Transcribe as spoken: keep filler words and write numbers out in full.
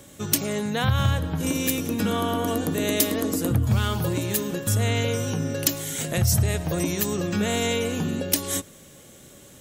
You cannot ignore there's a crown for you to take, a step for you to make.